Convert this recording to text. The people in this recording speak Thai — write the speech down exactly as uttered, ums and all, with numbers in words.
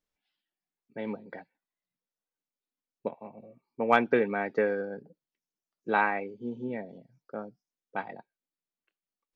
ไม่เหมือนกันบอกบางวันตื่นมาเจอไลน์เหี้ยๆก็ไปละ